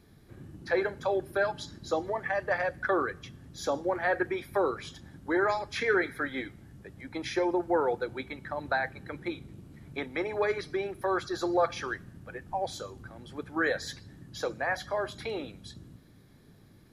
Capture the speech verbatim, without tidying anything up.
Tatum told Phelps, someone had to have courage. Someone had to be first. We're all cheering for you, that you can show the world that we can come back and compete. In many ways, being first is a luxury, but it also comes with risk. So NASCAR's teams